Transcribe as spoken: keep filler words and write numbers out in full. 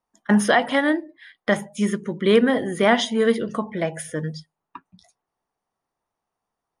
anzuerkennen, dass diese Probleme sehr schwierig und komplex sind.